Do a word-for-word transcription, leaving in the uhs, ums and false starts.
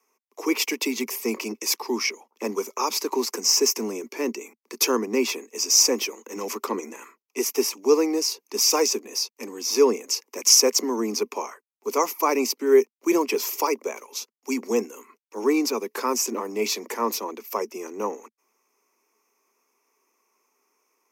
Quick strategic thinking is crucial, and with obstacles consistently impending, determination is essential in overcoming them. It's this willingness, decisiveness, and resilience that sets Marines apart. With our fighting spirit, we don't just fight battles, we win them. Marines are the constant our nation counts on to fight the unknown.